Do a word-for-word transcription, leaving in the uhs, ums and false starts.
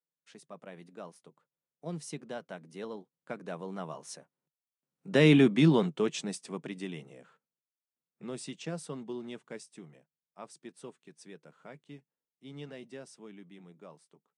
поправить галстук. Он всегда так делал, когда волновался. Да и любил он точность в определениях. Но сейчас он был не в костюме, а в спецовке цвета хаки и, не найдя свой любимый галстук,